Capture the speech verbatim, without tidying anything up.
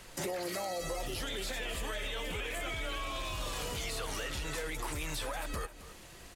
Going on, brother. Street Champs Radio. He's a legendary Queens rapper.